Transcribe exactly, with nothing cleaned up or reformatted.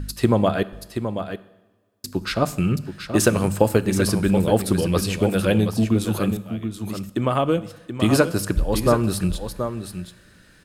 das Thema mal, das Thema mal Facebook schaffen, schaffen, ist ja noch im Vorfeld eine gewisse Bindung aufzubauen, was ich über eine reine Google-Suche nicht immer habe. Wie gesagt, es gibt Ausnahmen, das sind Ausnahmen, das sind